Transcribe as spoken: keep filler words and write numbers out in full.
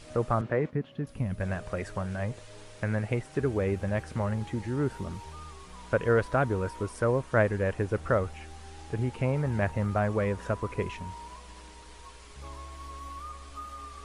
So Pompey pitched his camp in that place one night, and then hasted away the next morning to Jerusalem. But Aristobulus was so affrighted at his approach, that he came and met him by way of supplication.